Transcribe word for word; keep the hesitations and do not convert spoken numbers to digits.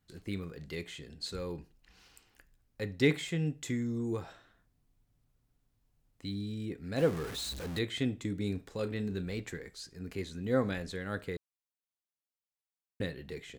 the theme of addiction. So addiction to the metaverse, addiction to being plugged into the matrix. In the case of the Neuromancer, in our case, internet addiction.